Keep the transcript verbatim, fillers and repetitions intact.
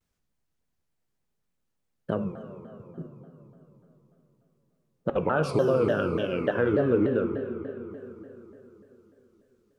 طب طب عاش والله، ده ده حاجه جامده جدا.